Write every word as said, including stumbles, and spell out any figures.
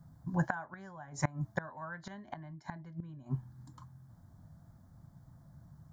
without realizing their origin and intended meaning.